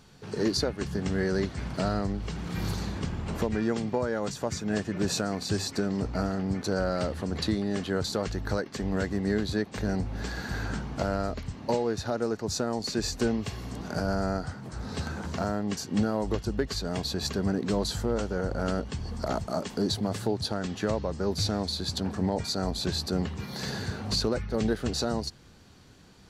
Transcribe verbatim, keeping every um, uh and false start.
It's everything really. Um, from a young boy I was fascinated with sound system, and uh, from a teenager I started collecting reggae music, and uh, always had a little sound system, uh, and now I've got a big sound system and it goes further. Uh, I, I, it's my full-time job. I build sound system, promote sound system, select on different sounds.